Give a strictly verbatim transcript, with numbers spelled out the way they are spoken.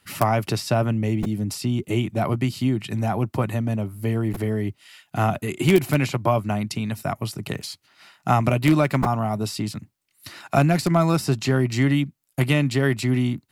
five to seven, maybe even see eight. That would be huge, and that would put him in a very, very uh, – he would finish above nineteen if that was the case. Um, but I do like Amon-Ra this season. Uh, next on my list is Jerry Jeudy. Again, Jerry Jeudy,